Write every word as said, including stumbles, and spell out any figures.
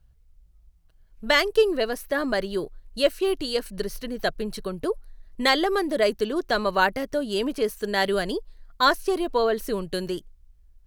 Banking వ్యవస్థ మరియు FATF దృష్టిని తప్పించుకుంటూ, నల్లమందు రైతులు తమ వాటాతో ఏమి చేస్తున్నారు అని ఆశ్చర్యపోవలసి ఉంటుంది.